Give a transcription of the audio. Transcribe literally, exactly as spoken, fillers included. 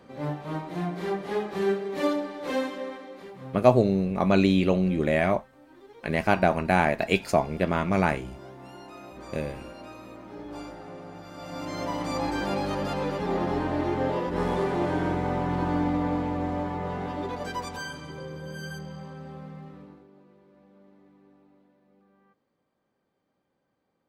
มันก็คงเอามารีลงอยู่แล้วอันนี้คาดเดากันได้แต่ เอ็กซ์ สอง จะมาเมื่อไหร่เออ